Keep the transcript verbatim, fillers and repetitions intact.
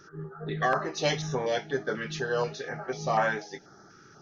The architect selected the material to emphasize the